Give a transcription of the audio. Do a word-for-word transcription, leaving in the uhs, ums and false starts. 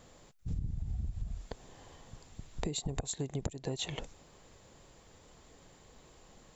песня последний предатель